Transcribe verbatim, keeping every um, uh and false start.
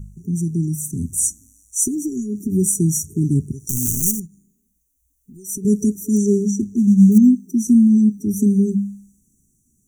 para os adolescentes. Seja lá o que você escolher para trabalhar, você vai ter que fazer isso por muitos e muitos e muitos